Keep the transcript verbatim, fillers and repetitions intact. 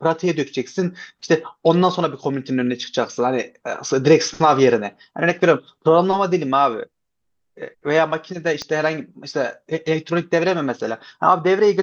pratiğe dökeceksin. İşte ondan sonra bir komünitenin önüne çıkacaksın. Hani e, direkt sınav yerine. Yani örnek veriyorum. Programlama dili mi abi? E, Veya makinede işte herhangi işte e- elektronik devre mi mesela? Ha, abi devreyi